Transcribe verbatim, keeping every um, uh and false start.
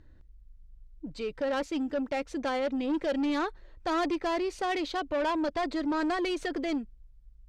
जेकर अस income tax दायर नेईं करने आं तां अधिकारी साढ़े शा बड़ा मता जुर्माना लेई सकदे न।